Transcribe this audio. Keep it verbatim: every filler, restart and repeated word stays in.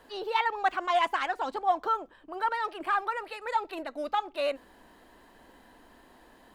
อีเฮียแล้วมึงมาทำไมอาสายตั้งสองชั่วโมงครึ่งมึงก็ไม่ต้องกินข้าวมึงก็ไม่ต้องกินไม่ต้องกินแต่กูต้องกิน